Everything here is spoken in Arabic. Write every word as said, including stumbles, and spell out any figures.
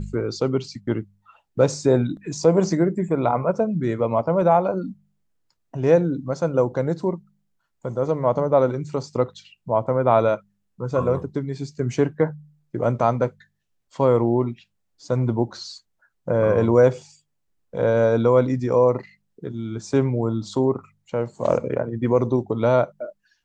في سايبر سيكيورتي. بس ال- السايبر سيكيورتي في العامة بيبقى معتمد على ال- اللي هي ال- مثلا لو كان نتورك، فانت مثلا معتمد على الانفراستراكشر، معتمد على مثلا لو انت اه. بتبني سيستم شركه، يبقى انت عندك فاير وول، ساند بوكس، آه اه. الواف، آه اللي هو الاي دي ار، السيم والسور، مش عارف يعني، دي برضو كلها